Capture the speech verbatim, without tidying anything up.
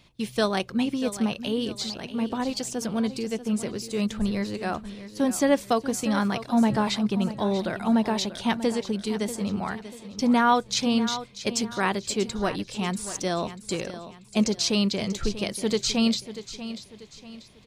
You feel like maybe feel it's like, my age, like, like my body just doesn't want to do the things it was doing twenty years ago. So instead of focusing on like, oh my gosh, I'm getting older, oh my gosh, I can't physically do this anymore, to now change it to gratitude to what you can still do, and to change it and tweak it. So to change